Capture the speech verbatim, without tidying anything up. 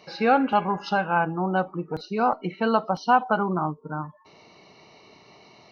arrossegant una aplicació i fent-la passar per una altra.